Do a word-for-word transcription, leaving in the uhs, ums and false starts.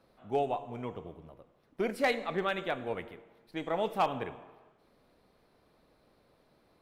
ഗോവ മുന്നോട്ട് പോകുന്നത്. തീർച്ചയായും അഭിമാനിക്കാം ഗോവയ്ക്ക്. ശ്രീ പ്രമോദ് സാവന്തരും